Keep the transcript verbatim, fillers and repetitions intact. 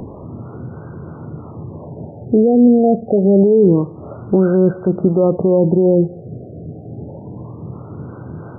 Я немножко жалею уже, что тебя приобрел.